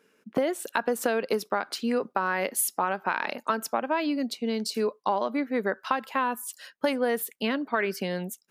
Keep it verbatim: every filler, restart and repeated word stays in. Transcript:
This episode is brought to you by Spotify. On Spotify, you can tune into all of your favorite podcasts, playlists, and party tunes